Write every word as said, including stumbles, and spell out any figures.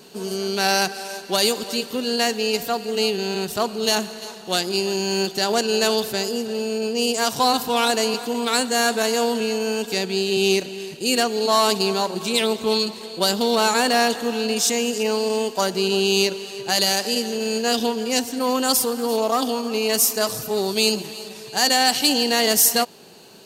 ويؤتي كل ذي فضل فضله وإن تولوا فإني أخاف عليكم عذاب يوم كبير إلى الله مرجعكم وهو على كل شيء قدير ألا إنهم يثنون صدورهم ليستخفوا منه ألا حين يستخفون